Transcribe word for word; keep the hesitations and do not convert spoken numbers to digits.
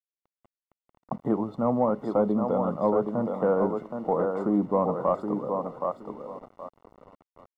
It was no more exciting no than more an overturned carriage or a tree blown across the road.